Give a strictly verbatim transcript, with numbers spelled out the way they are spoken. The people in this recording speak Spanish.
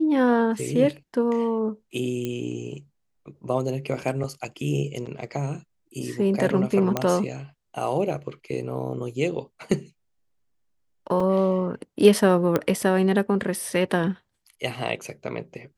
Ya, Sí. cierto. Y vamos a tener que bajarnos aquí, en acá, y Sí, buscar una interrumpimos todo. farmacia ahora porque no, no llego. Oh, y esa, esa vaina era con receta. Ajá, exactamente.